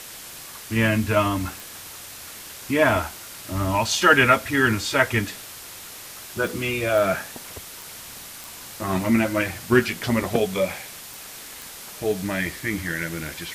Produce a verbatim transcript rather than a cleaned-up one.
And um, yeah, uh, I'll start it up here in a second. Let me, uh, um, I'm going to have my Bridget coming to hold the, hold my thing here, and I'm going to just